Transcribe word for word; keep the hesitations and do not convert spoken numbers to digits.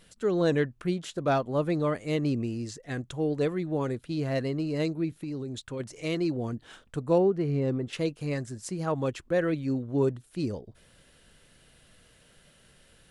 Mister Leonard preached about loving our enemies and told everyone if he had any angry feelings towards anyone to go to him and shake hands and see how much better you would feel.